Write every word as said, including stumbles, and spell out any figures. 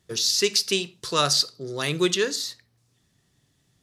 There's sixty plus languages.